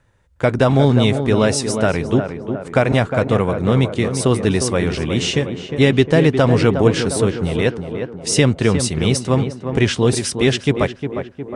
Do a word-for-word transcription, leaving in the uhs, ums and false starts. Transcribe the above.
Когда молния впилась в старый дуб, в корнях которого гномики создали свое жилище и обитали там уже больше сотни лет, всем трем семействам пришлось в спешке покинуть